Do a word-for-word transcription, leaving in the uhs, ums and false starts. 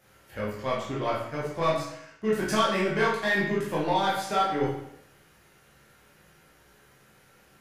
Health clubs, Good Life Health Clubs. Good for tightening the belt and good for life. Start your